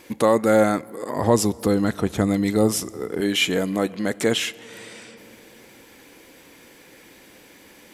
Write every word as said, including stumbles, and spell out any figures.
de hazudta meg, hogyha nem igaz, ő is ilyen nagy mekes.